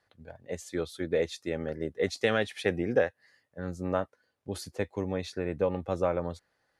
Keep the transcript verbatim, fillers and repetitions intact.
Yani S E O'suydu, H T M L'iydi. H T M L hiçbir şey değil de en azından bu site kurma işleriydi, onun pazarlaması.